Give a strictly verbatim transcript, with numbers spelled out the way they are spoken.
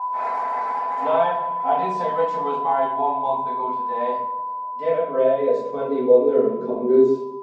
Now, I did say Richard was married one month ago today. David Ray is twenty-one, they're in Congo's.